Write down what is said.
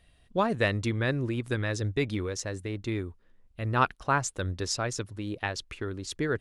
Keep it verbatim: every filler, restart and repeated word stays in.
Why then do men leave them as ambiguous as they do, and not class them decisively as purely spiritual?